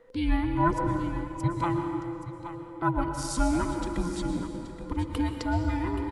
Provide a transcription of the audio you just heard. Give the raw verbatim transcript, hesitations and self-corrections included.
Dear Northern, I want so much to go to, but I can't tell where.